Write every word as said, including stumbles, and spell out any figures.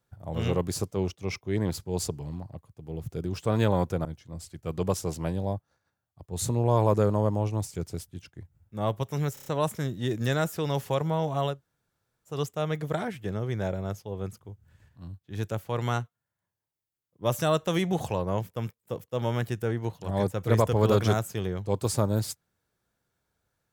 Ale mm. že robí sa to už trošku iným spôsobom, ako to bolo vtedy. Už to nie len o tej nečinnosti. Tá doba sa zmenila a posunula a hľadajú nové možnosti a cestičky. No a potom sme sa vlastne nenásilnou formou, ale sa dostávame k vražde novinára na Slovensku. Mm. Čiže tá forma... Vlastne ale to vybuchlo, no. V tom, to, v tom momente to vybuchlo, ale keď sa pristúpilo k násiliu. Toto sa nest...